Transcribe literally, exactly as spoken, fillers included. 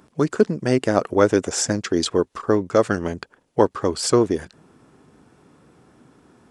We couldn't make out whether the sentries were pro-government or pro-Soviet.